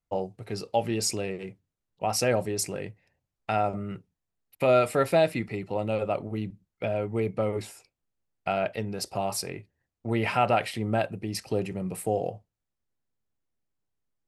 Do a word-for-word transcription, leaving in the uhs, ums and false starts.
because obviously, well, I say obviously, um, for for a fair few people, I know that we uh, we're both uh, in this party. We had actually met the Beast clergyman before.